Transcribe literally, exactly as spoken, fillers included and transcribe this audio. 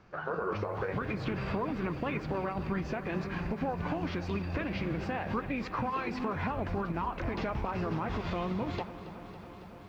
Her or something. Britney stood frozen in place for around three seconds before cautiously finishing the set. Britney's cries for help were not picked up by her microphone. Most